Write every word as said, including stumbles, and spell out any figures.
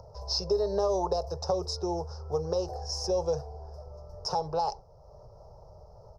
She didn't know that the toadstool would make silver turn black.